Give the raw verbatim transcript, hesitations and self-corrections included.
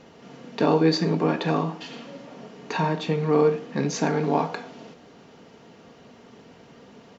Dalvey Singapore Hotel, Tai Cheng Road and Simon Walk.